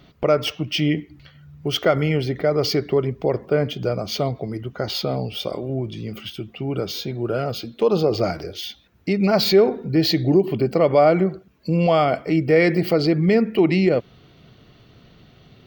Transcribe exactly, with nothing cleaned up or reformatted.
para discutir os caminhos de cada setor importante da nação, como educação, saúde, infraestrutura, segurança, em todas as áreas. E nasceu desse grupo de trabalho uma ideia de fazer mentoria.